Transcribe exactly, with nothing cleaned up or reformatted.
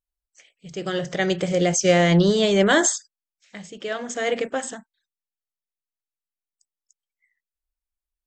Estoy con los trámites de la ciudadanía y demás, así que vamos a ver qué pasa.